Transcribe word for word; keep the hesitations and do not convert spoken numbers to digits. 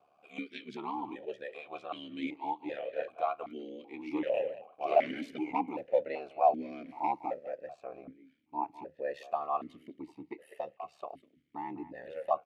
It was an army, wasn't it? It was an army, you know, that got the war in the area. Well, yeah, that's the problem probably as well. Yeah. I don't necessarily like to wear Stone Island. It's a bit funky, sort of branded now as a fun.